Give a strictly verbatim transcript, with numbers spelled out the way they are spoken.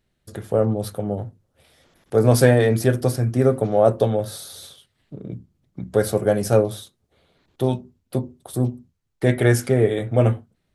que fuéramos como, pues no sé, en cierto sentido como átomos, mm, pues organizados. ¿Tú, tú, tú qué crees que, bueno,